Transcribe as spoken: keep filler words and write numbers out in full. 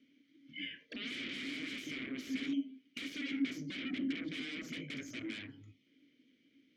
Una celebración así es una cuestión de confianza personal.